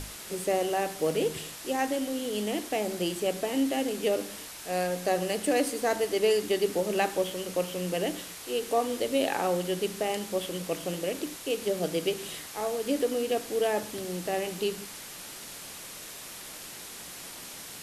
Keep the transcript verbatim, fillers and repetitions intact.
मिसाइला परे इहादे मुई इने पैन देइछे पैनटा निजर तारने चॉइस हिसाब से देबे जदि पहला पसंद करसन बेले टी कम देबे आउ जदि पैन पसंद करसन बेले टिके जह देबे आउ जेहेतु मुई पूरा तार डीप